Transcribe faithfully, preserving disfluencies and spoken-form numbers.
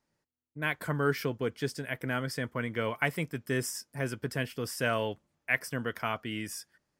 not commercial, but just an economic standpoint and go, I think that this has a potential to sell X number of copies